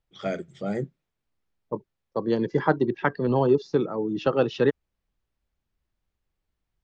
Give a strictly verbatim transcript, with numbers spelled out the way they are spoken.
الخارجي، فاهم؟ طب طب يعني في حد بيتحكم ان هو يفصل او يشغل الشريحه؟